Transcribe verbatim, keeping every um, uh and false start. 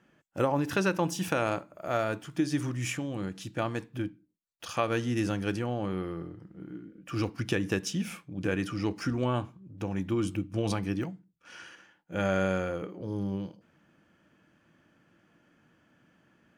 Alors, on est très attentif à, à toutes les évolutions euh, qui permettent de travailler des ingrédients euh, euh, toujours plus qualitatifs ou d'aller toujours plus loin dans les doses de bons ingrédients. Euh, on...